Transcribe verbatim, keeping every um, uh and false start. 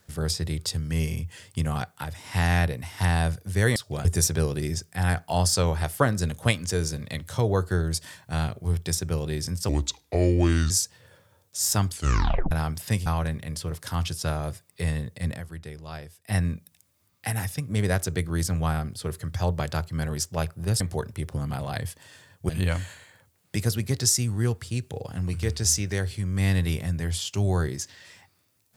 Diversity to me, you know, I, I've had and have various with disabilities, and I also have friends and acquaintances and, and coworkers uh, with disabilities. And so it's always something that I'm thinking about and, and sort of conscious of in, in everyday life. And and I think maybe that's a big reason why I'm sort of compelled by documentaries like this, important people in my life. When, yeah. Because we get to see real people and we get to see their humanity and their stories.